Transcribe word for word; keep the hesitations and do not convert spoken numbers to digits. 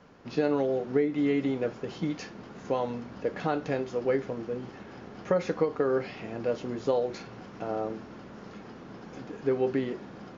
general radiating of the heat from the contents away from the pressure cooker, and as a result um, there will be